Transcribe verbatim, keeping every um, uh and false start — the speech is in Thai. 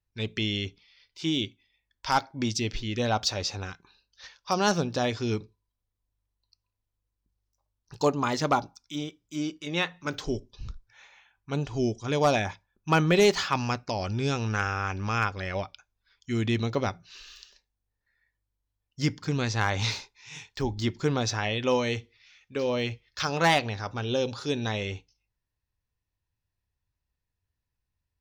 ในปีที่พรรค บี เจ พี ได้รับชัยชนะความน่าสนใจคือกฎหมายฉบับอีอีอีเนี้ยมันถูกมันถูกเขาเรียกว่าอะไรมันไม่ได้ทำมาต่อเนื่องนานมากแล้วอะอยู่ดีมันก็แบบหยิบขึ้นมาใช้ถูกหยิบขึ้นมาใช้โดยโดยครั้งแรกเนี่ยครับมันเริ่มขึ้นใน